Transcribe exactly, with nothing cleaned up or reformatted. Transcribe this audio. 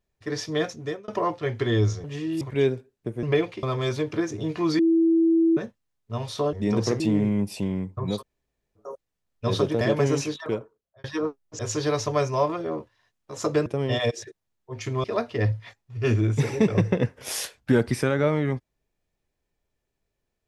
crescimento dentro da própria empresa. De empresa, meio que na mesma empresa, inclusive, né? Não só dentro então, da própria. Sim, sim. Não, não, só, não só de né, mas essa geração, essa geração mais nova, eu tá sabendo também. É, continua o que ela quer. Isso é legal. Pior que isso é legal mesmo.